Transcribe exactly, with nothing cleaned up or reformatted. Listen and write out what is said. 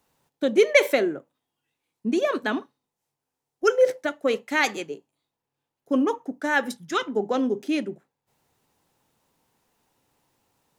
To dinde fello ndiyam ɗam ulirta koye kaaƴe ɗe ko nokku kaabis joɗgo gongo keedugu.